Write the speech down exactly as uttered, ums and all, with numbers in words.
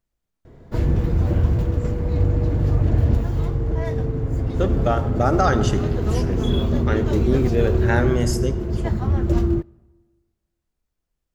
Tabii ben, ben de aynı şekilde düşünüyorum. Hani dediğin gibi evet, her meslek çok